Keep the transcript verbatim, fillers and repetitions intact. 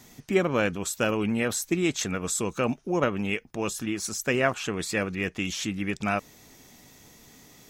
Первая двусторонняя встреча на высоком уровне после состоявшегося в две тысячи девятнадцатом